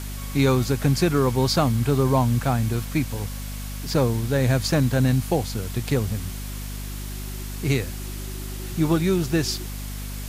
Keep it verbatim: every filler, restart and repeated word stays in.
He owes a considerable sum to the wrong kind of people, so they have sent an enforcer to kill him. Here, you will use this